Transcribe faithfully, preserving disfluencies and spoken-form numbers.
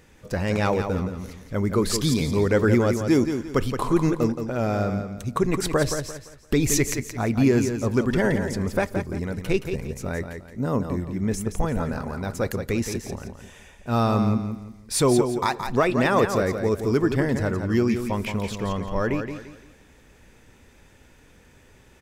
to hang out with him, and we go skiing or whatever he wants to do. But he couldn't uh, he couldn't express basic ideas of libertarianism effectively. You know, the cake thing. It's like, no, dude, you missed the point on that one. That's like a basic one. Um, so I, right now, it's like, well, if the libertarians had a really functional, strong party,